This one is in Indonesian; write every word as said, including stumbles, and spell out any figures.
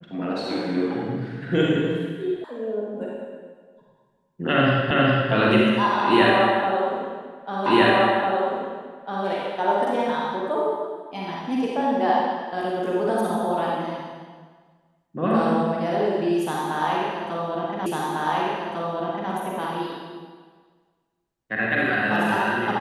Aku malas video. Nah, nah, kalau gitu, A- iya, awal awal awal awal iya. awal awal gini, kalau kerjaan aku tuh enaknya kita nggak eh, rebut-rebutan sama orangnya. Kalau Oh, ngajarnya lebih santai, kalau orang kan santai, kalau orang kan harus T K I. karena kan ada Harus ap- ap- atasannya.